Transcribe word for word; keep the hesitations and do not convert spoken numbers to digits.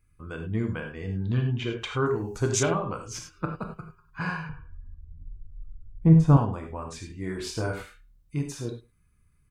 And then Newman in Ninja Turtle pajamas. It's only once a year, Steph. It's a